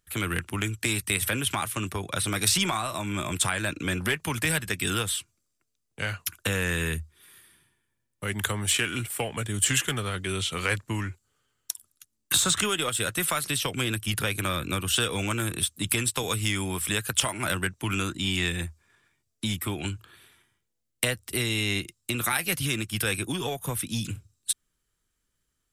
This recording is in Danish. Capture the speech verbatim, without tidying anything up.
med Red Bull, ikke? Det, det er fandme smart fundet på. Altså, man kan sige meget om, om Thailand, men Red Bull, det har de da givet os. Ja. Øh, og i den kommercielle form er det jo tyskerne, der har givet os Red Bull. Så skriver de også her, og det er faktisk lidt sjovt med energidrikke, når, når du ser ungerne igen stå og hive flere kartoner af Red Bull ned i, øh, i kogen. At øh, en række af de her energidrikke, ud over koffein,